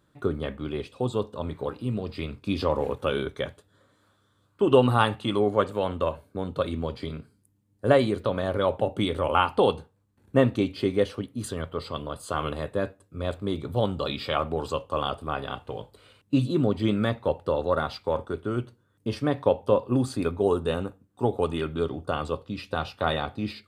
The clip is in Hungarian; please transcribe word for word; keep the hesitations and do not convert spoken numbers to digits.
Könnyebbülést hozott, amikor Imogen kizsarolta őket. Tudom, hány kiló vagy, Wanda, mondta Imogen. Leírtam erre a papírra, látod? Nem kétséges, hogy iszonyatosan nagy szám lehetett, mert még Wanda is elborzadt a látványától. Így Imogen megkapta a varázskarkötőt, és megkapta Lucille Golden krokodilbőr utánzat kis táskáját is,